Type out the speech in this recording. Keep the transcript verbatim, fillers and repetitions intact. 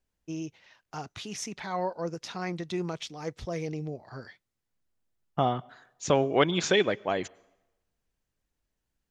the uh, P C power or the time to do much live play anymore. Uh, so when you say like live,